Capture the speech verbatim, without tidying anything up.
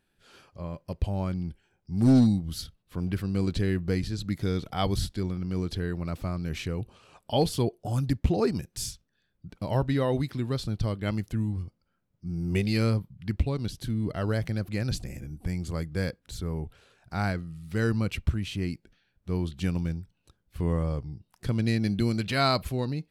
uh, upon moves from different military bases, because I was still in the military when I found their show. Also on deployments. R B R Weekly Wrestling Talk got me through many uh, deployments to Iraq and Afghanistan and things like that. So I very much appreciate those gentlemen for um, coming in and doing the job for me.